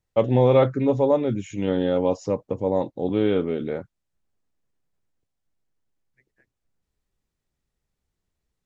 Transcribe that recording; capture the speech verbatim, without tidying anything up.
Artmaları hakkında falan ne düşünüyorsun ya? WhatsApp'ta falan oluyor ya böyle.